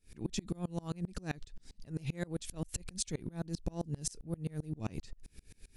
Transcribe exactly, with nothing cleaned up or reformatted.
which had grown long in neglect, and the hair which fell thick and straight round his baldness, were nearly white.